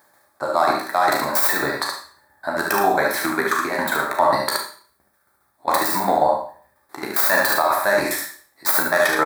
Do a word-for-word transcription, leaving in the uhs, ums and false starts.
the light guiding us to it, and the doorway through which we enter upon it. What is more, the extent of our faith is the measure